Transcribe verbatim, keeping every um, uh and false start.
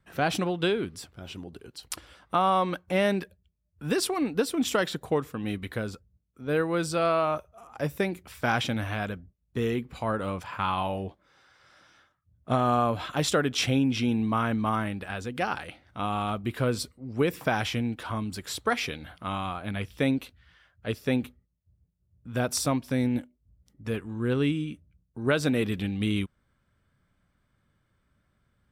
Fashionable dudes. Fashionable dudes. Um, and this one, this one strikes a chord for me because there was, uh, I think, fashion had a big part of how uh, I started changing my mind as a guy. Uh, because with fashion comes expression, uh, and I think, I think that's something that really resonated in me.